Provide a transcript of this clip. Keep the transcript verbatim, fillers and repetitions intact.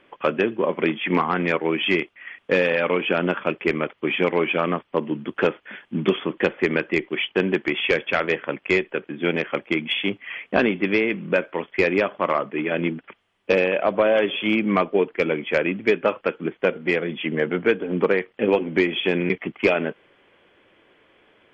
قەدەر و ئەڤڕی جیمەعانێ ڕۆژێ ڕۆژانە خەڵکێ مەتکوژە ڕۆژانە سەد و دو کەس دو سەد کەسێ مەتێکوشتن لە پێشیا چاوێ خەڵکێ تەلڤیزیۆنێ خەڵکێ گشی یعنی دەبێ بەرپرسیاریا خۆڕابێ یعنی ئەبایژی مەگۆت گەلک جاری دەبێ دەختێک لەسەر بێ ڕێجیمێ ببێت هەندڕێک وەک بێژن کتیانت